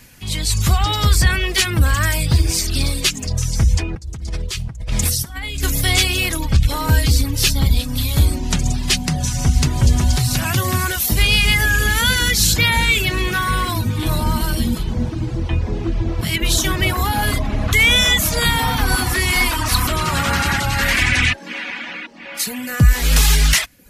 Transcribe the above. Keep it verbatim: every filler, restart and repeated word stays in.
Just crawls under my skin. It's like a fatal poison setting in. I don't wanna feel ashamed no more. Baby, show me what this love is for tonight.